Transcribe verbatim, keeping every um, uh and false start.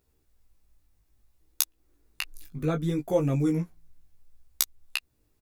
Blabieng kon namuinu.